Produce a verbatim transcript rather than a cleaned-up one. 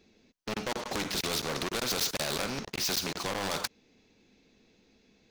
Un cop cuites les verdures es pelen i s'esmicola la carn.